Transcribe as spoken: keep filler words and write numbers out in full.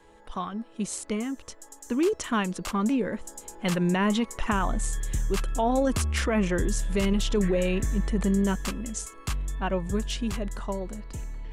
Upon he stamped three times upon the earth, and the magic palace, with all its treasures, vanished away into the nothingness out of which he had called it.